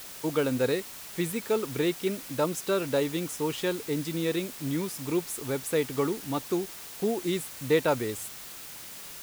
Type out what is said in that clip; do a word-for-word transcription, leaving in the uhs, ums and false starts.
ಅವುಗಳೆಂದರೆ physical ಬ್ರೇಕ್-ಇನ್ dumpster diving social engineering news groups ವೆಬ್ಸೈಟ್ಗಳು ಮತ್ತು ಹೂ ಈಸ್ ಡೇಟಾಬೇಸ್.